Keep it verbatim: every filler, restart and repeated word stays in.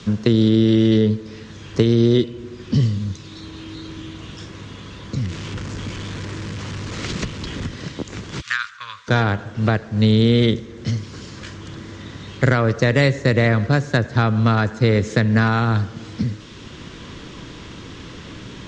ตีติณโอกาสบัดนี้เราจะได้แสดงพระสัทธรรมเทศนา